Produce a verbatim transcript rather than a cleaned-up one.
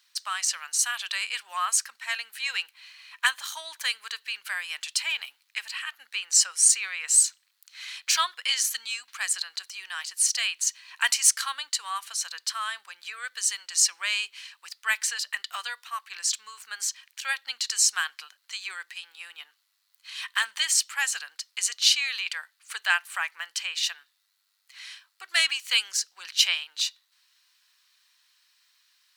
Spicer on Saturday, it was compelling viewing, and the whole thing would have been very entertaining if it hadn't been so serious. Trump is the new president of the United States, and he's coming to office at a time when Europe is in disarray, with Brexit and other populist movements threatening to dismantle the European Union. And this president is a cheerleader for that fragmentation. But maybe things will change.